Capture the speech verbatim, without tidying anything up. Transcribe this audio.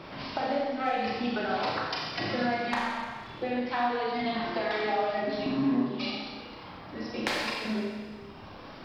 But this is where you keep it all. So right now, we have a television and a stereo and everything. Mm-hmm. The speakers. Mm-hmm.